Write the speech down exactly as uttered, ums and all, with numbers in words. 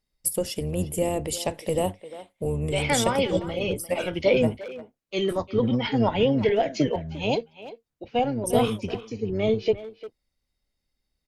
السوشيال ميديا بالشكل ده ومش احنا بالشكل نوعي اللي هو الامهات، انا صحي بيضايقني كده. اللي مطلوب ان احنا نوعيهم دلوقتي الامهات. وفعلا والله صح انت جبتي في دماغي فكره